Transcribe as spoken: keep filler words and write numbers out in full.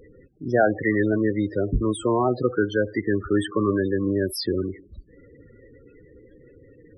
Gli altri nella mia vita non sono altro che oggetti che influiscono nelle mie azioni.